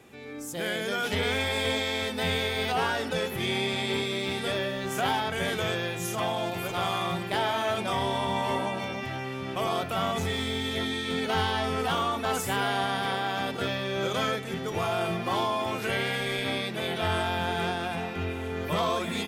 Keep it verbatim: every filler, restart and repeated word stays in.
C'est le général de ville, s'appelle son franc canon. Va-t'en-dire à l'ambassade, recule-toi mon général. Va lui